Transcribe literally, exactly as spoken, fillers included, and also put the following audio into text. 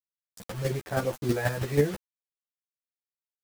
maybe kind of land here.